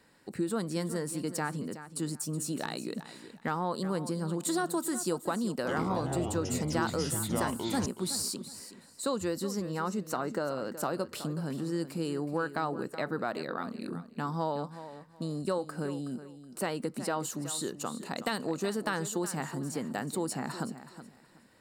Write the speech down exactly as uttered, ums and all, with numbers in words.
比如说你今天真的是一个家庭的就是经济来源，然后因为你今天想说我就是要做自己，有管你的，然后就就全家饿死，这样这样也不行。所以我觉得就是你要去找一个找一个平衡，就是可以 work out with everybody around you， 然后你又可以在一个比较舒适的状态。但我觉得这当然说起来很简单，做起来很